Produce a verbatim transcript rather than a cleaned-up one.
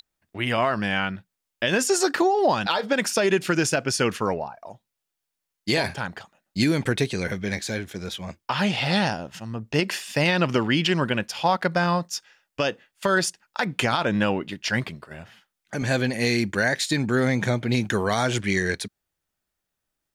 We are, man. And this is a cool one. I've been excited for this episode for a while. Yeah. Long time coming. You in particular have been excited for this one. I have. I'm a big fan of the region we're going to talk about. But first, I got to know what you're drinking, Griff. I'm having a Braxton Brewing Company garage beer. It's